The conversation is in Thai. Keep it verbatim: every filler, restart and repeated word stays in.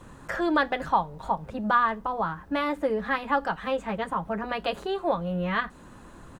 คือมันเป็นของของที่บ้านปะวะแม่ซื้อให้เท่ากับให้ใช้กันสองคนทำไมแกขี้ห่วงอย่างเงี้ย